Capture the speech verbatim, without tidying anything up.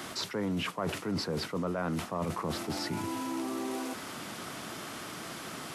strange white princess from a land far across the sea.